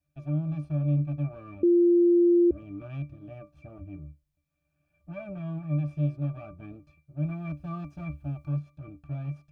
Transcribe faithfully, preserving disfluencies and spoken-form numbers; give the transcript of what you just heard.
His only son into the world, we might live through him. We're now in the season of Advent, when our thoughts are focused on Christ